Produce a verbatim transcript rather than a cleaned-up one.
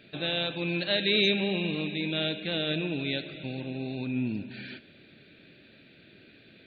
عذاب أليم بما كانوا يكفرون